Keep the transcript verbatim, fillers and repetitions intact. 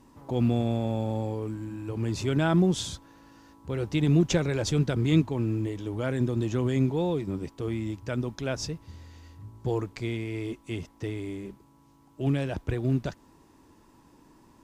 como lo mencionamos, bueno, tiene mucha relación también con el lugar en donde yo vengo y donde estoy dictando clase, porque este, una de las preguntas